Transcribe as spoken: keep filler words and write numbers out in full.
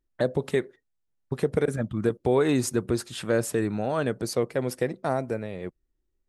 É porque, porque, por exemplo, depois, depois que tiver a cerimônia, o pessoal quer música animada, né?